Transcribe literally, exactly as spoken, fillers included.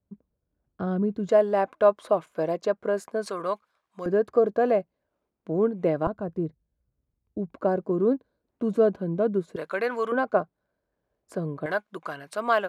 आमी तुज्या लॅपटॉप सॉफ्टवॅराचे प्रस्न सोडोवंक मदत करतले, पूण देवाखातीर, उपकार करून तुजो धंदो दुसरेकडेन व्हरूं नाका. संगणक दुकानाचो मालक